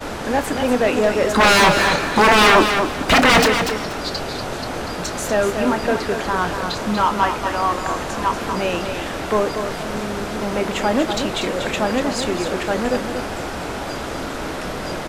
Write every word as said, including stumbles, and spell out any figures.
And that's the thing about yoga is well, you know, people are just, so you might go to a class and not like it at all, it's not for me, but you know, maybe try another teacher, or try another studio, or try another